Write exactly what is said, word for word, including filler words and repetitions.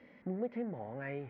มึงไม่ใช่หมอไง